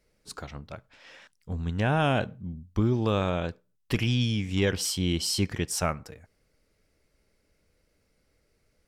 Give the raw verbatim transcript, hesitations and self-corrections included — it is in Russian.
скажем так. У меня было три версии Secret Santa.